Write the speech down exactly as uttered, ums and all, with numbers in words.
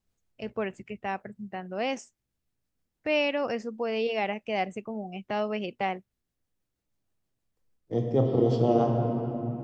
eh, por eso es que estaba presentando eso. Pero eso puede llegar a quedarse como un estado vegetal. Bestia, pero o sea,